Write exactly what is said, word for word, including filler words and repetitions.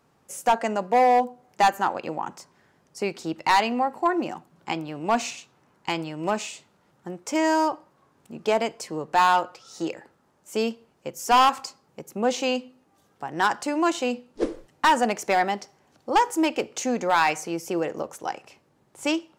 stuck in the bowl. That's not what you want. So you keep adding more cornmeal and you mush and you mush until you get it to about here. See, it's soft, it's mushy, but not too mushy. As an experiment, let's make it too dry so you see what it looks like. See?